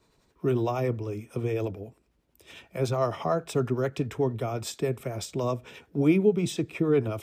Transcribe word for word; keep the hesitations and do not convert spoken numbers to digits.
reliably available. As our hearts are directed toward God's steadfast love, we will be secure enough